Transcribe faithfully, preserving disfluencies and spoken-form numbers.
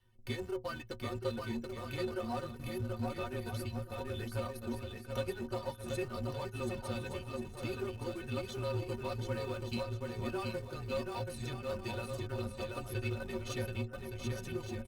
కేంద్ర పాలిత ప్రాంతాల కేంద్ర కేంద్ర ఆరోగ్య కేంద్ర కార్యదర్శి తగినంత ఆక్సిజన్ అందుబాటులో ఉంచాలని, తీవ్ర కోవిడ్ లక్షణాలతో బాధపడే వారికి నిరాటంకంగా ఆక్సిజన్ అందేలా చూడడం తప్పనిసరి అనే విషయాన్ని